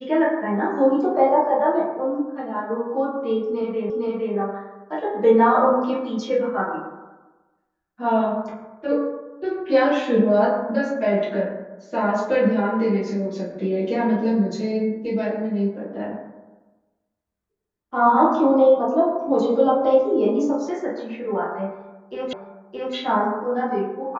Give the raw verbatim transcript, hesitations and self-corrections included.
क्या लगता है ना, वही तो पहला कदम है, उन ख्यालों को देखने देखने देना, मतलब बिना उनके पीछे भागे। हाँ, तो तो क्या शुरुआत बस बैठकर सांस पर ध्यान देने से हो सकती है क्या? मतलब मुझे इनके बारे में नहीं पता है। हाँ हाँ, क्यों नहीं, मतलब मुझे तो लगता है कि यही सबसे सच्ची शुरुआत है। एक एक शांत कोना देखो,